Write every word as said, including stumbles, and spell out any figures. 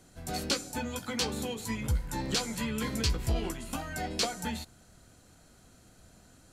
Stepped in looking all saucy. Young G living in the forties. Bad bitch.